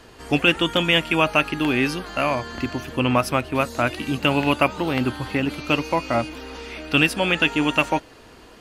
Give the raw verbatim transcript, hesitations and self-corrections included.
Completou também aqui o ataque do Enzo, tá? Ó, tipo, ficou no máximo aqui o ataque. Então eu vou voltar pro Endo, porque é ele que eu quero focar. Então nesse momento aqui eu vou estar focando